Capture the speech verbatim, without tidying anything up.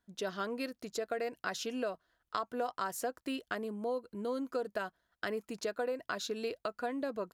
जहांगीर तिचे कडेन आशिल्लो आपलो आसक्ती आनी मोग नोंद करता आनी तिचे कडेन आशिल्ली अखंड भक्ती